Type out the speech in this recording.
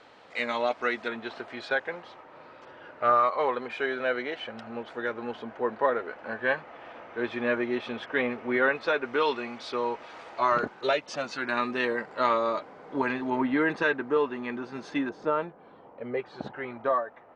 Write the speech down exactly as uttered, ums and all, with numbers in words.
and I'll operate that in just a few seconds. Uh, oh, let me show you the navigation. I almost forgot the most important part of it. Okay, there's your navigation screen. We are inside the building, so our light sensor down there, uh, when, it, when you're inside the building and doesn't see the sun, it makes the screen dark.